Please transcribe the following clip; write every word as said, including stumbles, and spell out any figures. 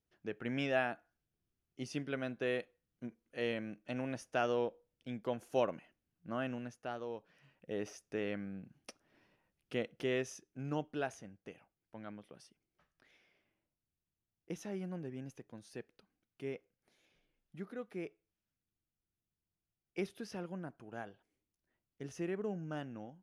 deprimida y simplemente eh, en un estado inconforme, ¿no? En un estado este, que, que es no placentero, pongámoslo así. Es ahí en donde viene este concepto, que yo creo que esto es algo natural. El cerebro humano